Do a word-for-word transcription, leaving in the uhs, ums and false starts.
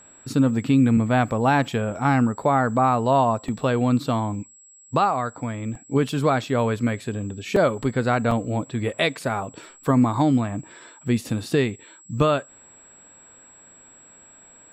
Citizen of the Kingdom of Appalachia, I am required by law to play one song by our queen, which is why she always makes it into the show, because I don't want to get exiled from my homeland of East Tennessee. But